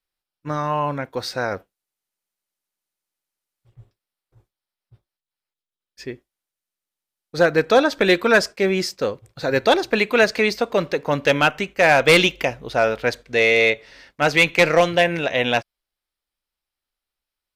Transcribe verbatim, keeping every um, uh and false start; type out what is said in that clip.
No, una cosa, sí. O sea, de todas las películas que he visto, o sea, de todas las películas que he visto con, te- con temática bélica, o sea, res- de más bien que ronda en, la- en las